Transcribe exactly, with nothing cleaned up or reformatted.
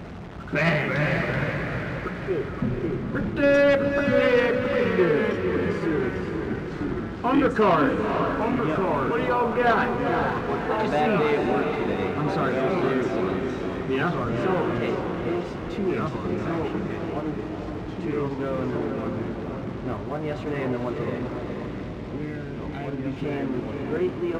Undercard. Undercard. What do y'all got? Bad day at work today. I'm sorry. Yeah. Sorry. So okay. There's two yeah. One two days ago and then one. No, one yesterday and then one today. You became greatly